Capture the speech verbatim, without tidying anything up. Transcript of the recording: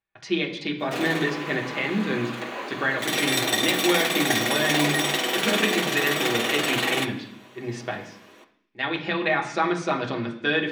T H T Plus members can attend, and it's a great opportunity for networking and learning. A perfect example of edutainment in this space. Now, we held our Summer Summit on the third of